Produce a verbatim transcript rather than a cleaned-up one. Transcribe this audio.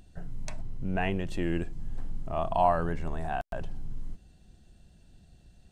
magnitude uh, R originally had.